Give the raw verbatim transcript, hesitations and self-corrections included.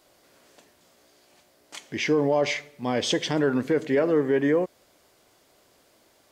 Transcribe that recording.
Be sure and watch my six hundred fifty other videos.